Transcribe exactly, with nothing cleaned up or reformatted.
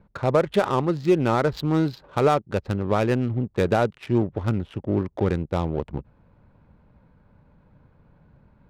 خبر چھےٚ آمٕژ زِ نارس منٛز ہلاک گژھَن والٮ۪ن ہُنٛد تعداد چھُ وُہَن سکوٗل کورٮ۪ن تام ووتمُت۔